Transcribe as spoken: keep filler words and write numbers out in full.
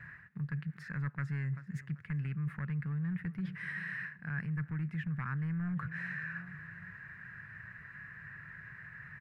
Und da gibt es also quasi, es gibt kein Leben vor den Grünen für dich äh, in der politischen Wahrnehmung.